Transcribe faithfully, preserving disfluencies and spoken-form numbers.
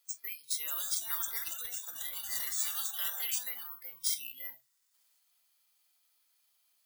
Specie oggi note di questo genere sono state rinvenute in Cile.